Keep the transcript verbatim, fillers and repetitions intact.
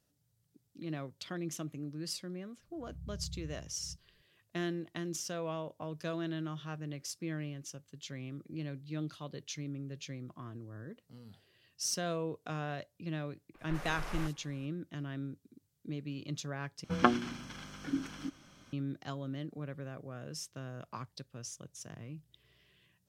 you know, turning something loose for me. I'm like, well, let, let's do this. And and so I'll I'll go in and I'll have an experience of the dream. You know, Jung called it dreaming the dream onward. Mm. So, uh, you know, I'm back in the dream and I'm maybe interacting element, whatever that was, the octopus, let's say.